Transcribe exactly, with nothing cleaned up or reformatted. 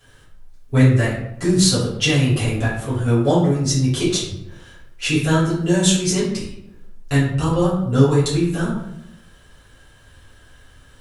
When that goose of a Jane came back from her wanderings in the kitchen, she found the nurseries empty and Papa nowhere to be found.